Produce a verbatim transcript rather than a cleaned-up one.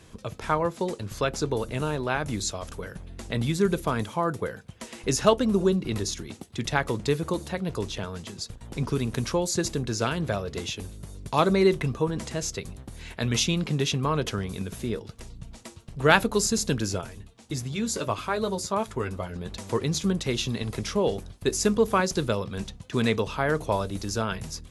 of powerful and flexible N I LabVIEW software and user-defined hardware is helping the wind industry to tackle difficult technical challenges, including control system design validation, automated component testing, and machine condition monitoring in the field. Graphical system design is the use of a high-level software environment for instrumentation and control that simplifies development to enable higher quality designs.